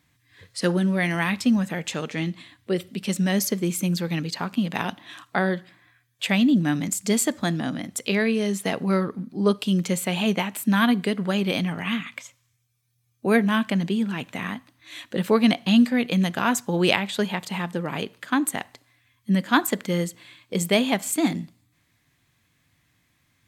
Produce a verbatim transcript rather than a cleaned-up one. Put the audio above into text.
So when we're interacting with our children, with because most of these things we're going to be talking about are training moments, discipline moments, areas that we're looking to say, hey, that's not a good way to interact. We're not going to be like that. But if we're going to anchor it in the gospel, we actually have to have the right concept. And the concept is, is they have sinned.